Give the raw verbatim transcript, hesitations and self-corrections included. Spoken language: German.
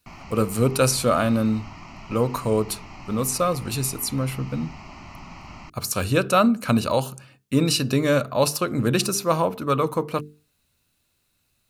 Oder wird das für einen Low-Code-Benutzer, so wie ich es jetzt zum Beispiel bin, abstrahiert dann? Kann ich auch ähnliche Dinge ausdrücken? Will ich das überhaupt über Low-Code-Plattformen?